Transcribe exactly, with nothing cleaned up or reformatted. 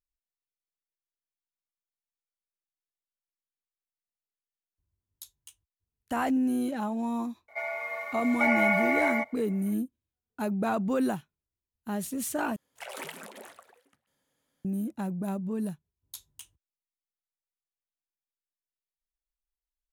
Ta ni àwọn ọmọ Nàìjíríà ń pè ní Agbábọ́là? Asisat ní Agbábọ́là.